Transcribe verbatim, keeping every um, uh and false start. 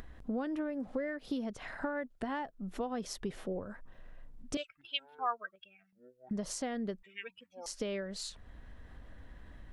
wondering where he had heard that voice before. Dick came forward again and ascended the rickety stairs.